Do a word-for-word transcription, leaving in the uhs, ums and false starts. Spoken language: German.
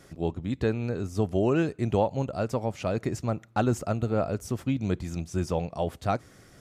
Ruhrgebiet, denn sowohl in Dortmund als auch auf Schalke ist man alles andere als zufrieden mit diesem Saisonauftakt.